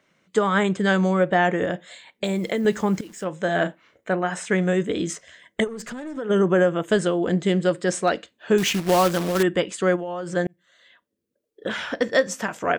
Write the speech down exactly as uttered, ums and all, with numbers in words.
dying to know more about her. And in the context of the, the last three movies, it was kind of a little bit of a fizzle in terms of just like who she was and what her backstory was. And it's tough, right?